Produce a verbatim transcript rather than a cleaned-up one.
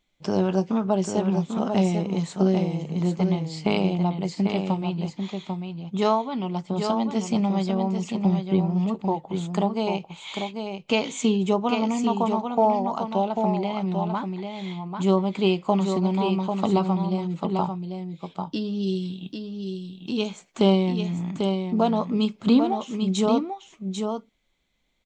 De verdad que me parece De verdad que me hermoso parece eh, eso hermoso de, eh, de eso de, de tenerse el aprecio entre tenerse el familia. aprecio entre familia. Yo, bueno, Yo, lastimosamente bueno, sí no me llevo lastimosamente sí mucho no con me mis llevo primos, muy mucho con mis pocos. primos, Creo muy que, pocos. Creo que, que si yo por lo que menos no si yo por lo menos no conozco a toda la familia conozco de a mi toda la mamá, familia de mi mamá, yo me crié yo me conociendo nada crié más fa- la conociendo nada familia de mi más la papá. familia de mi papá. Y, Y, y este, y este, bueno, mis bueno, primos, mis yo primos, yo